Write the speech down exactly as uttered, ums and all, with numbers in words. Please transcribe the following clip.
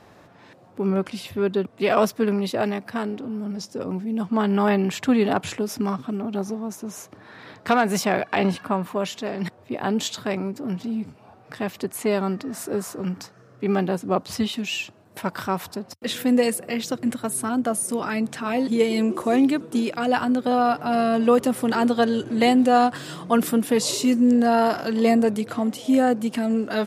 Womöglich würde die Ausbildung nicht anerkannt und man müsste irgendwie nochmal einen neuen Studienabschluss machen oder sowas. Das kann man sich ja eigentlich kaum vorstellen, wie anstrengend und wie kräftezehrend es ist und wie man das überhaupt psychisch verkraftet. Ich finde es echt interessant, dass es so einen Teil hier in Köln gibt, die alle anderen äh, Leute von anderen Ländern und von verschiedenen Ländern, die kommt hier, die kann äh,